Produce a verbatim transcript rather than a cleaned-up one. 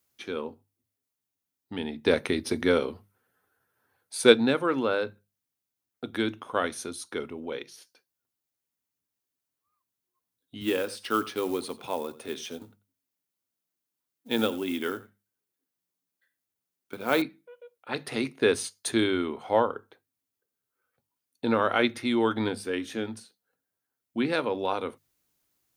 Churchill, many decades ago, said, "Never let a good crisis go to waste." Yes, Churchill was a politician and a leader, but I I take this to heart. In our I T organizations, we have a lot of